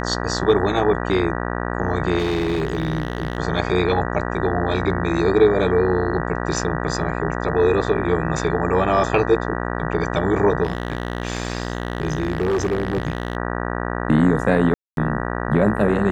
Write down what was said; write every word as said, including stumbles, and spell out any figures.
es súper buena porque como que el, el personaje, digamos, parte como alguien mediocre para luego convertirse en un personaje ultra poderoso. Yo no sé cómo lo van a bajar, de hecho, creo que está muy roto. Pero sí, luego se lo mismo a ti. Sí, o sea, yo, yo antes había